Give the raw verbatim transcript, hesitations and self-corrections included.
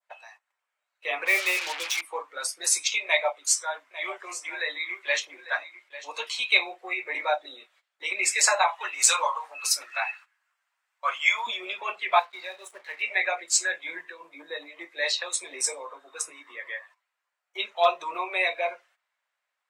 कैमरे में मोटो जी four plus में सोलह मेगापिक्सल का dual tone dual LED flash मिलता है। वो तो ठीक है, वो कोई बड़ी बात नहीं है, लेकिन इसके साथ आपको लेजर ऑटो फोकस मिलता है। और यू यूनिकॉर्न की बात की जाए तो उसमें तेरह मेगापिक्सल का dual tone dual LED flash है, उसमें लेजर ऑटो फोकस नहीं दिया गया है। इन ऑल दोनों में अगर